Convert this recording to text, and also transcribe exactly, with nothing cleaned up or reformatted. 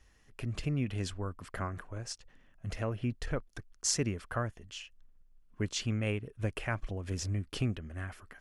continued his work of conquest until he took the city of Carthage, which he made the capital of his new kingdom in Africa.